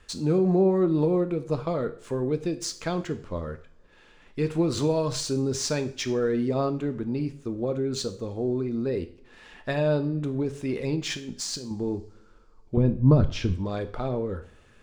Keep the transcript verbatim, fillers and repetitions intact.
No more lord of the heart, for with its counterpart, it was lost in the sanctuary yonder beneath the waters of the holy lake, and with the ancient symbol went much of my power.